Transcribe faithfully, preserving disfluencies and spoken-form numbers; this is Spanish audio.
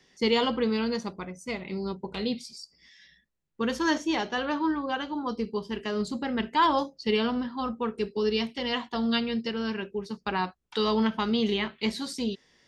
Sería lo primero en desaparecer en un apocalipsis. Por eso decía, tal vez un lugar como tipo cerca de un supermercado sería lo mejor porque podrías tener hasta un año entero de recursos para toda una familia. Eso sí,